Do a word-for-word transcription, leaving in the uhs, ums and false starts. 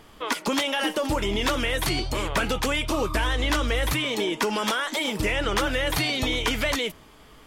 Kuminga tombuli nino Messi. Pantu tuikuta nino Messi ni. Tu mama inteno no nesini. Even if